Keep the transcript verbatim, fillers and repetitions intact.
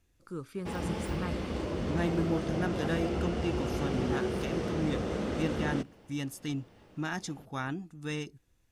Cửa phiên giao dịch sáng nay. Ngày mười một tháng năm tới đây, công ty cổ phần đạm kẽm công nghiệp Vietgan Vienstin, mã chứng khoán V